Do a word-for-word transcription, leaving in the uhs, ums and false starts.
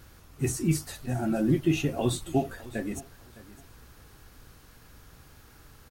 Es ist der analytische Ausdruck der Gesellschaft.